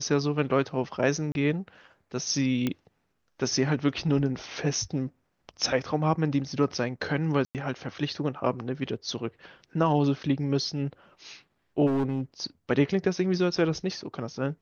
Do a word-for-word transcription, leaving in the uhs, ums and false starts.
ist ja so, wenn Leute auf Reisen gehen, dass sie, dass sie halt wirklich nur einen festen Zeitraum haben, in dem sie dort sein können, weil sie halt Verpflichtungen haben, ne, wieder zurück nach Hause fliegen müssen. Und bei dir klingt das irgendwie so, als wäre das nicht so, kann das sein?